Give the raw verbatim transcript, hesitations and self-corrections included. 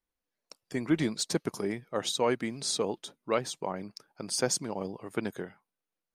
The ingredients typically are soybean, salt, rice wine, and sesame oil or vinegar.